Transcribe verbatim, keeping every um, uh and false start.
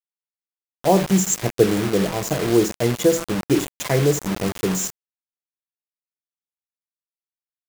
All this is happening when the outside world is anxious to gauge China's intentions.